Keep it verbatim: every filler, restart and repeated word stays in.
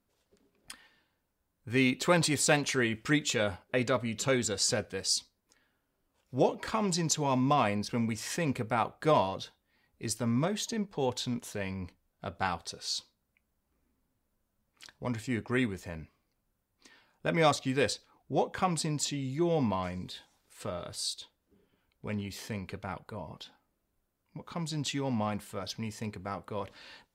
The twentieth century preacher A W Tozer said this: "What comes into our minds when we think about God is the most important thing about us." I wonder if you agree with him. Let me ask you this: what comes into your mind first when you think about God? What comes into your mind first when you think about God?